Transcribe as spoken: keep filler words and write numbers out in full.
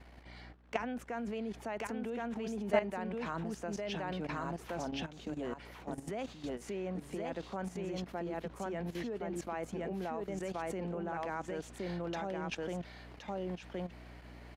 Ganz, ganz wenig Zeit ganz, zum Durchpusten, denn dann kam es das Championat von Kiel. sechzehn Pferde konnten sich qualifizieren für den zweiten Umlauf. sechzehn Nuller gab es, tollen Spring, tollen Spring.